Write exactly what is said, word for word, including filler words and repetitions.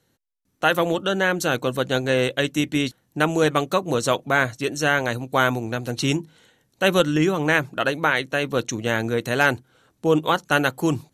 Tại vòng một đơn nam giải quần vợt nhà nghề A T P năm mươi Bangkok mở rộng ba diễn ra ngày hôm qua mùng năm tháng chín, tay vợt Lý Hoàng Nam đã đánh bại tay vợt chủ nhà người Thái Lan Polwattanakul